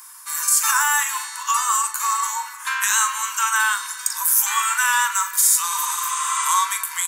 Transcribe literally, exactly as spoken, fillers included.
Rájuk alkalom, elmondanám, ha volnának szavak, amik mi